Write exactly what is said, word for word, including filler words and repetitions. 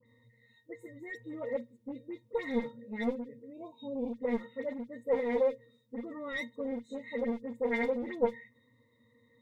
بس بالذات اللي هو التثبيت بالتهم، يعني بيروح هون يتهم، حدا بيتصل عليه بيكون واعدكم بشي، حدا بيتصل عليه بيروح.